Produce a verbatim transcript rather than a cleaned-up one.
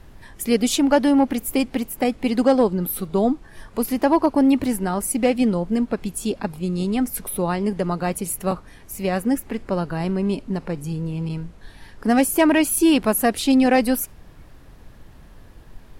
В следующем году ему предстоит предстать перед уголовным судом после того, как он не признал себя виновным по пяти обвинениям в сексуальных домогательствах, связанных с предполагаемыми нападениями. К новостям России по сообщению радио